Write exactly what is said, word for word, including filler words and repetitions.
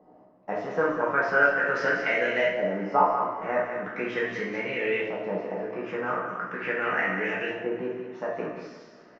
Assistant Professor Peterson added that the results could have implications in many areas such as educational, occupational and rehabilitative settings.